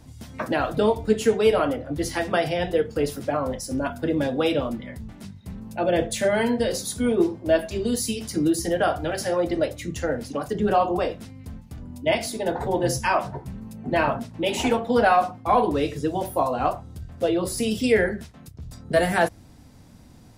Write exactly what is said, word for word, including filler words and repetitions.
Now, don't put your weight on it. I'm just having my hand there placed for balance. I'm not putting my weight on there. I'm going to turn the screw lefty-loosey to loosen it up. Notice I only did like two turns. You don't have to do it all the way. Next, you're going to pull this out. Now, make sure you don't pull it out all the way because it will fall out. But you'll see here that it has